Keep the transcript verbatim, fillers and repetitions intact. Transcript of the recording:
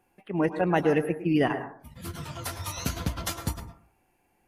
que muestran mayor efectividad.